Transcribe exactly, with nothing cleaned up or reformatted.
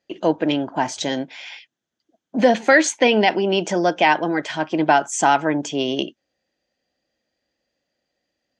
opening question. The first thing that we need to look at when we're talking about sovereignty